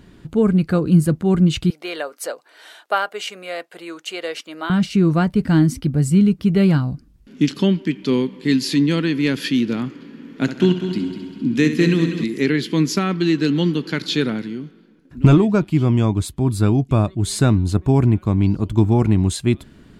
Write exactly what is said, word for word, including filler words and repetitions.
zapornikov in zaporniških delavcev. Papež jim je pri včerajšnji maši v Vatikanski baziliki dejal: Il compito che il Signore vi affida a tutti detenuti e responsabili del mondo carcerario. Naloga, ki vam jo Gospod zaupa vsem zapornikom in odgovornim v svetu,